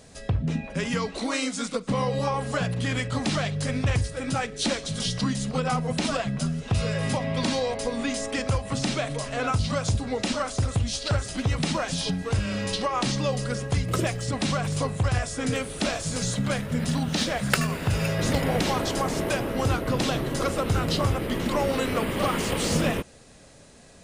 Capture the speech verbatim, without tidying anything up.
Hey yo, Queens is the borough I rep, get it correct. Connects the night checks, the streets what I reflect. Fuck the law, police get no respect. And I dress to impress, cause we stress being fresh. Drive slow, cause D-Techs arrest, harass and infest, inspect and do checks. So I watch my step when I collect, cause I'm not trying to be thrown in the box of set.